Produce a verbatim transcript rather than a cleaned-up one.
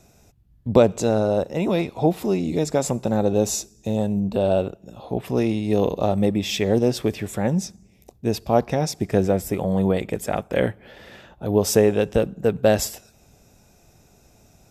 But uh, anyway, hopefully you guys got something out of this, and uh, hopefully you'll uh, maybe share this with your friends, this podcast, because that's the only way it gets out there. I will say that the, the best